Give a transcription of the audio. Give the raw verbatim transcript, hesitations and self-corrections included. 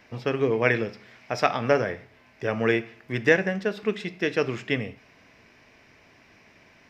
संसर्ग वाढेलच असा अंदाज आहे. त्यामुळे विद्यार्थ्यांच्या सुरक्षिततेच्या दृष्टीने